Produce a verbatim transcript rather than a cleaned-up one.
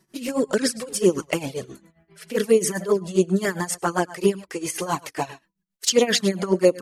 Ю разбудил Эллен. Впервые за долгие дни она спала крепко и сладко. Вчерашняя долгая